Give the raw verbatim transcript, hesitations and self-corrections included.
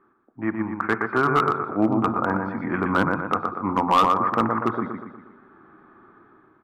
Neben Quecksilber ist Brom das einzige Element, das im Normalzustand flüssig ist.